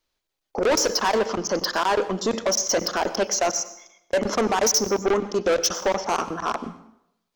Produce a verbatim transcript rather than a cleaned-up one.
Große Teile von Zentral- und Südostzentral-Texas werden von Weißen bewohnt, die deutsche Vorfahren haben.